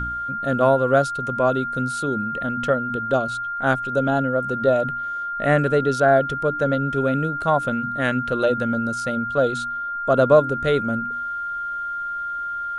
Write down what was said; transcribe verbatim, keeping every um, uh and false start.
and all the rest of the body consumed and turned to dust, after the manner of the dead, and they desired to put them into a new coffin, and to lay them in the same place, but above the pavement,